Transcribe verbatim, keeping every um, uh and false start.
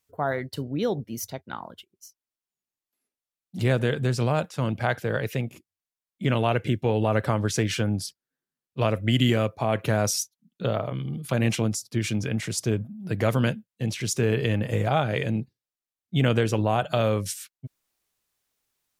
required to wield these technologies? Yeah, there, there's a lot to unpack there. I think, you know, a lot of people, a lot of conversations, a lot of media, podcasts, um, financial institutions interested, the government interested in A I. And, you know, there's a lot of